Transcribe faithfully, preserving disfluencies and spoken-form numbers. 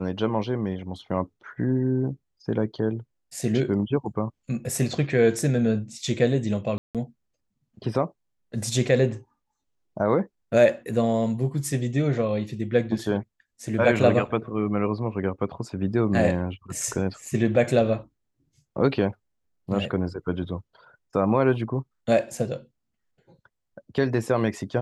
J'en ai déjà mangé, mais je m'en souviens plus. C'est laquelle? C'est Tu peux le, me dire ou pas? c'est le truc, euh, tu sais, même euh, D J Khaled, il en parle souvent. Qui ça? D J Khaled. Ah ouais? Ouais, dans beaucoup de ses vidéos, genre, il fait des blagues Ok. dessus. C'est le Ouais, je regarde baklava. pas trop, malheureusement, je regarde pas trop ces vidéos, mais Ouais, euh, j'aurais pu c'est connaître. c'est le baklava. Ok. Non, je Ouais, connaissais pas du tout. C'est à moi là, du coup. ouais, ça doit. Quel dessert mexicain